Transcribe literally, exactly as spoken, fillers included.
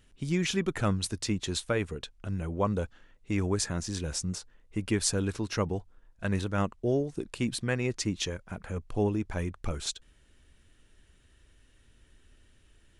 He usually becomes the teacher's favourite, and no wonder. He always has his lessons, he gives her little trouble, and is about all that keeps many a teacher at her poorly paid post.